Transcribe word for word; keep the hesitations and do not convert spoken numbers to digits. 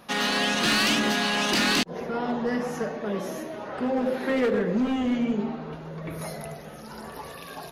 Found this at my school theater.